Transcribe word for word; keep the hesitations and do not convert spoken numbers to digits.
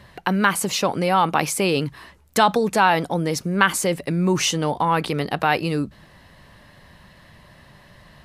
a massive shot in the arm by saying, double down on this massive emotional argument about, you know,